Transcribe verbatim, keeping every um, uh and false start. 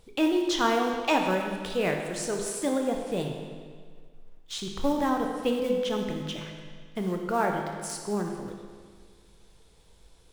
any child ever have cared for so silly a thing? She pulled out a faded jumping jack and regarded it scornfully.